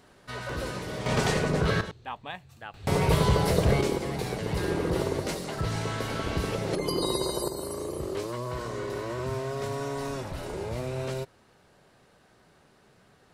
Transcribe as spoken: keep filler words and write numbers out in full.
ดับไหมดับ